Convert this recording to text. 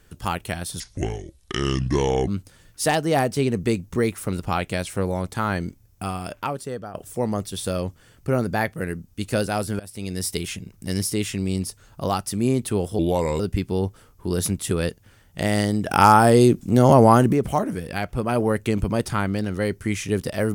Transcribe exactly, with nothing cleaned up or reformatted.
the podcast as well. And um, sadly, I had taken a big break from the podcast for a long time. Uh, I would say about four months or so, put it on the back burner because I was investing in this station. And this station means a lot to me and to a whole lot of other people who listen to it. And I you know I wanted to be a part of it. I put my work in, put my time in. I'm very appreciative to everybody